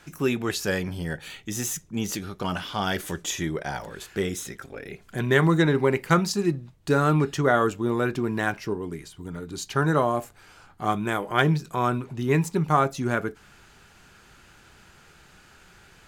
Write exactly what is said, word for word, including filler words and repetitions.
Basically, we're saying here is this needs to cook on high for two hours, basically. And then we're going to, when it comes to the done with two hours, we're going to let it do a natural release. We're going to just turn it off. Um, now, I'm on the Instant Pots, you have a